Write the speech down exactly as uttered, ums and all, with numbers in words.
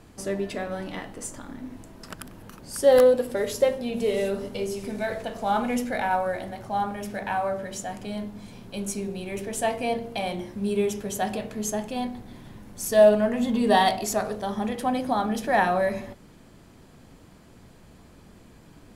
So I'll be traveling at this time. So the first step you do is you convert the kilometers per hour and the kilometers per hour per second into meters per second and meters per second per second. So in order to do that, you start with the one hundred twenty kilometers per hour.